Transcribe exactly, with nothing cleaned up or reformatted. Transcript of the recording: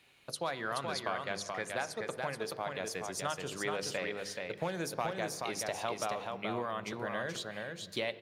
That's why you're, that's on, why this you're on this podcast, because that's what the point of this podcast is. It's not just real estate. The point of this podcast is to help out newer entrepreneurs get